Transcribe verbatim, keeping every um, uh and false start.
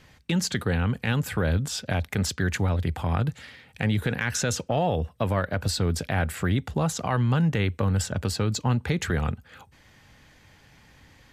Instagram and Threads at ConspiritualityPod, and you can access all of our episodes ad-free, plus our Monday bonus episodes on Patreon.